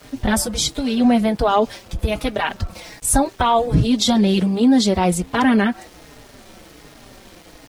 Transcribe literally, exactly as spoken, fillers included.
para substituir um eventual que tenha quebrado. São Paulo, Rio de Janeiro, Minas Gerais e Paraná